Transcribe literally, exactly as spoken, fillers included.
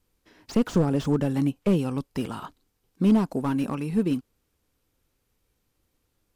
Seksuaalisuudelleni ei ollut tilaa. Minäkuvani oli hyvin